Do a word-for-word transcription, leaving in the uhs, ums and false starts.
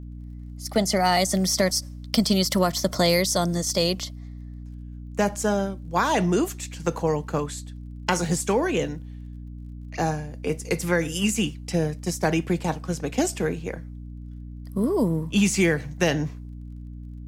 squints her eyes and starts continues to watch the players on the stage. That's uh, why I moved to the Coral Coast. As a historian, uh, it's it's very easy to, to study pre-cataclysmic history here. Ooh. Easier than